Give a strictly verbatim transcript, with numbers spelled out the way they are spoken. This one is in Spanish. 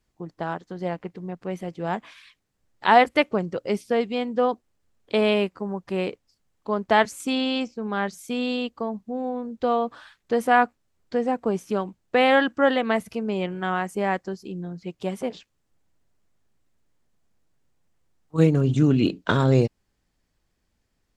oculta harto. ¿Será que tú me puedes ayudar? A ver, te cuento. Estoy viendo eh, como que contar sí, sumar sí, conjunto, toda esa, toda esa cuestión. Pero el problema es que me dieron una base de datos y no sé qué hacer. Bueno, Julie, a ver,